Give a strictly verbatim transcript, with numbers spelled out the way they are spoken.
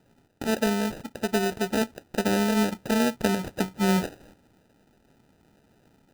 para la